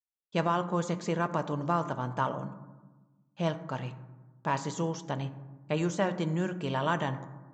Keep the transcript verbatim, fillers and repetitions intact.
ja valkoiseksi rapatun valtavan talon. Helkkari, pääsi suustani ja jysäytin nyrkillä ladan